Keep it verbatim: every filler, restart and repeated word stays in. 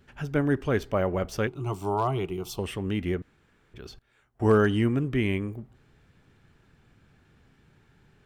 has been replaced by a website and a variety of social media pages where a human being